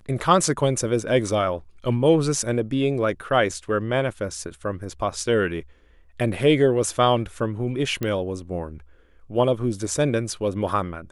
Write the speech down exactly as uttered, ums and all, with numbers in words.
In consequence of his exile, a Moses and a being like Christ were manifested from his posterity, and Hagar was found from whom Ishmael was born, one of whose descendants was Muhammad.